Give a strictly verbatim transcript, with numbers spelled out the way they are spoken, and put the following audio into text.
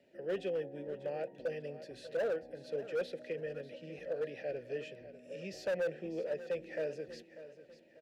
Originally, we were not planning to start, and so Joseph came in and he already had a vision. He's someone who I think has ex-